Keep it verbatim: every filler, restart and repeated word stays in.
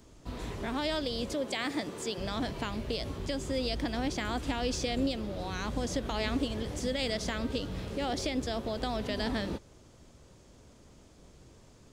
然后又离住家很近，然后很方便，就是也可能会想要挑一些面膜啊，或是保养品之类的商品，又有现折活动，我觉得很